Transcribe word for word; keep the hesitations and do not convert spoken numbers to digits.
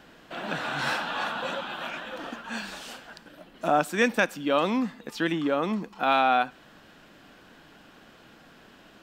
uh, so the internet's young. It's really young. Uh,